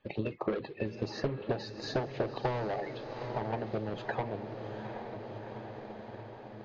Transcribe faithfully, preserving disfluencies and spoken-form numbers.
that liquid is the simplest sulfur chloride, and one of the most common.